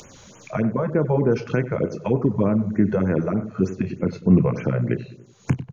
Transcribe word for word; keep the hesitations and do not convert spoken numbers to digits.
Ein Weiterbau der Strecke als Autobahn gilt daher langfristig als unwahrscheinlich.